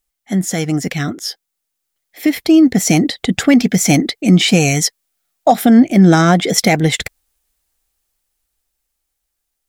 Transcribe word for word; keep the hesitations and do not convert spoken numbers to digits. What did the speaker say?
and savings accounts, fifteen percent to twenty percent in shares, often in large established